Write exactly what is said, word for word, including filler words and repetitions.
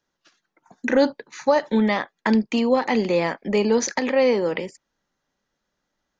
Ruth fue una antigua aldea de los alrededores.